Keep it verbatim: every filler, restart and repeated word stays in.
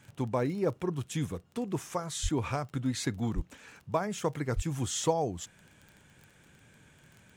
do Bahia Produtiva. Tudo fácil, rápido e seguro. Baixe o aplicativo Sol.